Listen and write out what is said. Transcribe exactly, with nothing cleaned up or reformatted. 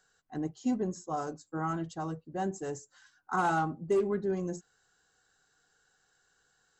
and the Cuban slugs, Veronicella cubensis, um, they were doing this